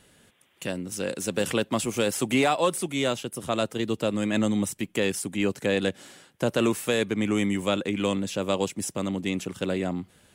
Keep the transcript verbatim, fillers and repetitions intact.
כן, זה, זה בהחלט משהו שסוגיה, עוד סוגיה שצריכה להטריד אותנו, אם אין לנו מספיק סוגיות כאלה. תת אלוף במילואים יובל אילון, לשעבר ראש מספן המודיעין של חיל הים.